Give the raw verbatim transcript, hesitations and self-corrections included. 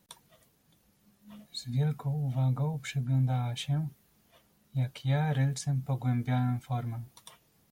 "Z wielką uwagą przyglądała się, jak ja rylcem pogłębiałem formę."